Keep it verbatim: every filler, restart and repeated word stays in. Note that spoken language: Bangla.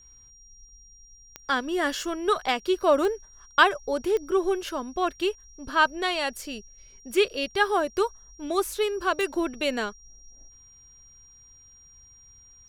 আমি আসন্ন একিকরণ আর অধিগ্রহণ সম্পর্কে ভাবনায় আছি যে এটা হয়তো মসৃণভাবে ঘটবে না।